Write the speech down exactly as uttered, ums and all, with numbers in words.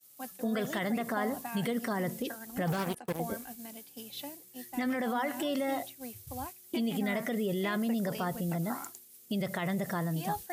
உங்கள் கடந்த கால நிகழ்காலத்தை பிரபாவிக்கிறது. நம்மளோட வாழ்க்கையில இன்னைக்கு நடக்கிறது எல்லாமே நீங்க பாத்தீங்கன்னா இந்த கடந்த காலம்தான்.